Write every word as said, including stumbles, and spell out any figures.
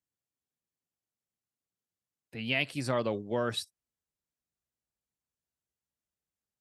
The Yankees are the worst